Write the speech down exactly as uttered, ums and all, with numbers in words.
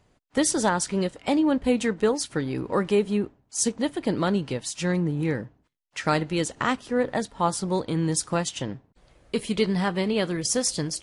This is asking if anyone paid your bills for you or gave you significant money gifts during the year. Try to be as accurate as possible in this question. If you didn't have any other assistance,